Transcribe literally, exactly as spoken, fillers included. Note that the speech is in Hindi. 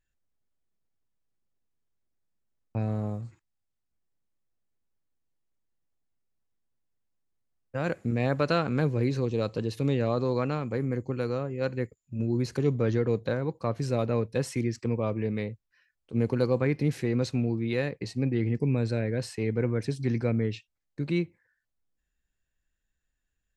हाँ यार, मैं पता मैं वही सोच रहा था, जैसे तुम्हें याद होगा ना भाई, मेरे को लगा यार देख, मूवीज का जो बजट होता है वो काफी ज्यादा होता है सीरीज के मुकाबले में। तो मेरे को लगा भाई इतनी फेमस मूवी है, इसमें देखने को मजा आएगा, सेबर वर्सेस गिलगामेश। क्योंकि